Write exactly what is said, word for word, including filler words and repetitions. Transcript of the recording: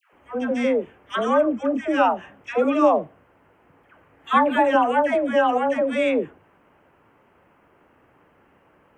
ఉంటుంది. మనోడు పూర్తిగా తెలుగులో మాట్లాడి అలవాటైపోయి అలవాటైపోయి